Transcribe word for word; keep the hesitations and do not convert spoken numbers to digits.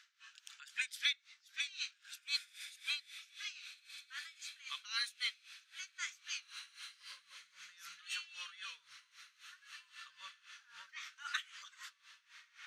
Split, split, split, split, split. Apa ang split? Split na, split. Aba, aba, mayroon doon siyang koryo. Aba, aba.